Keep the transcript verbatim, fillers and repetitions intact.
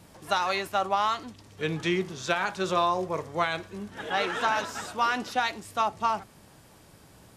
Is that all you're wanting? Indeed, that is all we're wanting. Right, that's one chicken stopper.